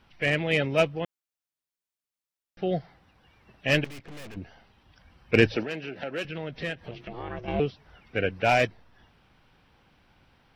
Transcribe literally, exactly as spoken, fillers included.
family and loved ones, and to be commended. But its original intent was to honor those that had died